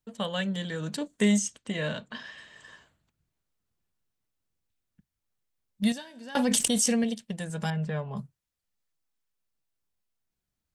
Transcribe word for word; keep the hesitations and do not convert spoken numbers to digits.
falan geliyordu. Çok değişikti ya. Güzel güzel vakit geçirmelik bir dizi bence ama.